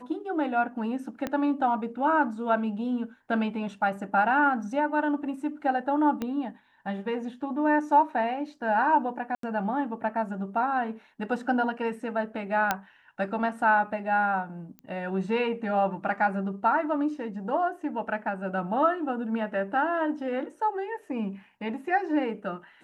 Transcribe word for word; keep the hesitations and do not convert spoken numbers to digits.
pouquinho melhor com isso, porque também estão habituados, o amiguinho também tem os pais separados, e agora no princípio que ela é tão novinha, às vezes tudo é só festa, ah, vou para casa da mãe, vou para casa do pai, depois quando ela crescer vai pegar, vai começar a pegar é, o jeito, eu vou para casa do pai, vou me encher de doce, vou para casa da mãe, vou dormir até tarde, eles são meio assim, eles se ajeitam.